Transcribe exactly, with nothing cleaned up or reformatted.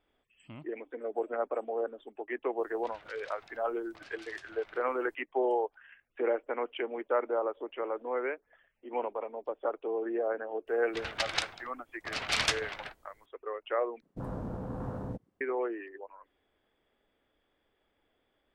¿Mm? Y hemos tenido oportunidad para movernos un poquito porque, bueno, eh, al final el, el, el estreno del equipo será esta noche muy tarde, a las ocho, a las nueve, y bueno, para no pasar todo el día en el hotel, en la habitación, así que, que bueno, hemos aprovechado un poquito y bueno,